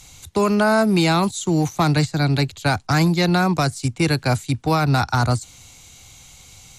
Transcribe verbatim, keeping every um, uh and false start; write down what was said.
Fotoana miantso fandraisana andraikitra aingana mba tsy hiteraka fipoahana aratsy.